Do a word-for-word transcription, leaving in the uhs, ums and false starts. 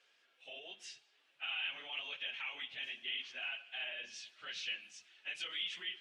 holds, uh, and we want to look at how we can engage that as Christians. And so each week